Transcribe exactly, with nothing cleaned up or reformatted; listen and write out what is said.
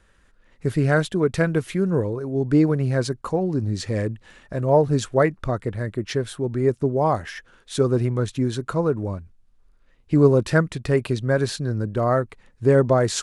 If he has to attend a funeral, it will be when he has a cold in his head, and all his white pocket handkerchiefs will be at the wash, so that he must use a colored one. He will attempt to take his medicine in the dark, thereby